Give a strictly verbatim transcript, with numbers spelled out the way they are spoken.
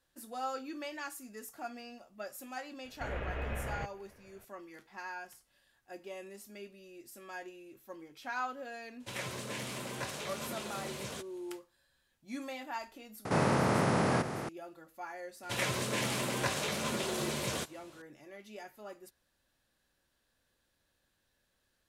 As well, you may not see this coming, but somebody may try to reconcile with you from your past. Again, this may be somebody from your childhood or somebody who you may have had kids with, a younger fire sign, younger in energy. I feel like this